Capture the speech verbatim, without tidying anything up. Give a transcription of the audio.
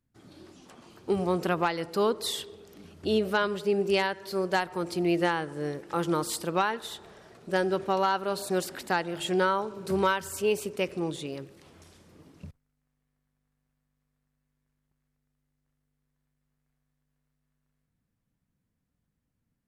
Um bom trabalho a todos e vamos de imediato dar continuidade aos nossos trabalhos, dando a palavra ao senhor Secretário Regional do Mar, Ciência e Tecnologia.